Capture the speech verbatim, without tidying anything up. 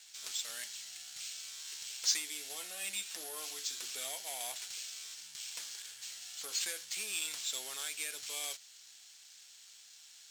I'm sorry. C V one ninety-four, which is the bell off, for fifteen, so when I get above